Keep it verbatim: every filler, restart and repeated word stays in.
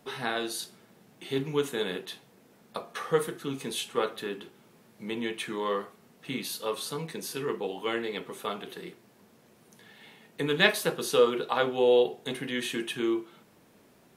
has hidden within it a perfectly constructed miniature piece of some considerable learning and profundity. In the next episode, I will introduce you to